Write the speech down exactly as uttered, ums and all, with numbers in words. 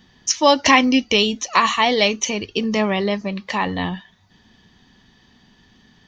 These four candidates are highlighted in the relevant color.